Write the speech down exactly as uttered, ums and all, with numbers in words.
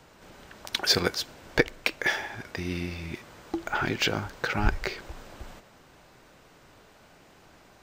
So let's pick the Hydra crack.